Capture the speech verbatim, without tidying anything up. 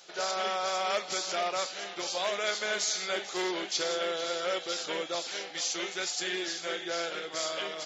در پسرم دوباره مثل کوچه به خدا میسوزه سینه من.